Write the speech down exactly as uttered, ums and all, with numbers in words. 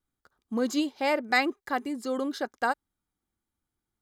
म्हजीं हेर बँक खातीं जोडूंक शकता?